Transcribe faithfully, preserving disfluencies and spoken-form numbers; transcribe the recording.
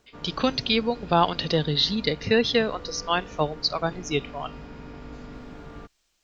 Die Kundgebung war unter der Regie der Kirche und des Neuen Forums organisiert worden.